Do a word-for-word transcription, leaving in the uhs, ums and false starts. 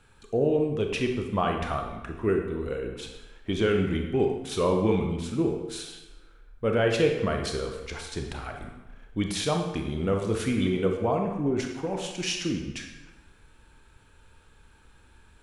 On the tip of my tongue to quote the words, his only books are woman's looks. But I check myself just in time, with something of the feeling of one who has crossed a street